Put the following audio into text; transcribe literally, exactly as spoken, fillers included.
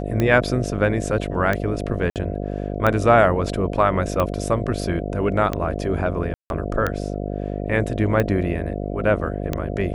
In the absence of any such miraculous provision, my desire was to apply myself to some pursuit that would not lie too heavily on her purse, and to do my duty in it, whatever it might be.